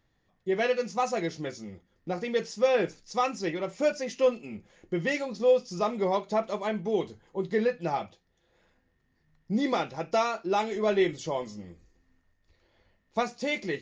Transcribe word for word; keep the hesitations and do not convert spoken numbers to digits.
Ihr werdet ins Wasser geschmissen, nachdem ihr zwölf, zwanzig oder vierzig Stunden bewegungslos zusammengehockt habt auf einem Boot und gelitten habt. Niemand hat da lange Überlebenschancen. Fast täglich